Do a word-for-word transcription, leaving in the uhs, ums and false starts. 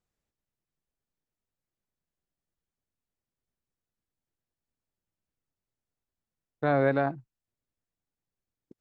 Claro, de la,